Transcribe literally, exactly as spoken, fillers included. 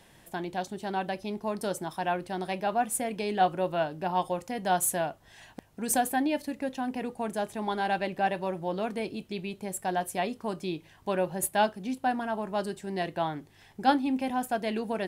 Հայաստանի Դաշնության արտաքին գործոս նախարարության ղեկավար Սերգեյ Լավրովը գահաղորդ է դասը։ Ռուսաստանի և Թուրքիո չանքերու կործացրման առավել կարևոր ոլորտ է Իդլիբի դեսկալացիայի կոդի, որով հստակ ճիշտ պայմանավորվածություններ կան։ Կան հիմքեր հաստատելու, որ